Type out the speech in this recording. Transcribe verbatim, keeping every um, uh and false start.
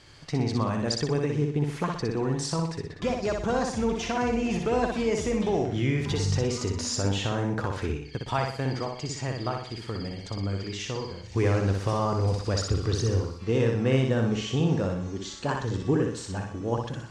in his mind as to whether he had been flattered or insulted. Get your personal Chinese birth year symbol! You've just tasted sunshine coffee. The python dropped his head lightly for a minute on Mowgli's shoulder. We are in the far northwest of Brazil. They have made a machine gun which scatters bullets like water.